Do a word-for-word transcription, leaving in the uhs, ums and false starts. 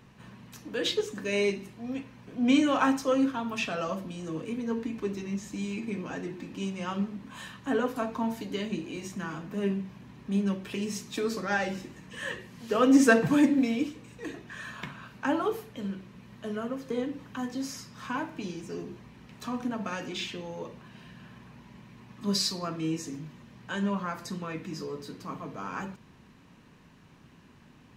But she's great. Me, me, you know, I told you how much I love me, you know, even though people didn't see him at the beginning. I'm, I love how confident he is now. But me, you know, please choose right. Don't disappoint me. I love a, a lot of them. I'm just happy. So talking about this show was so amazing. I know I have two more episodes to talk about.